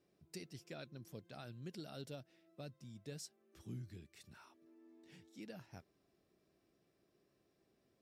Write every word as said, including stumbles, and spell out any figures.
Tätigkeiten im feudalen Mittelalter war die des Prügelknaben. Jeder Herr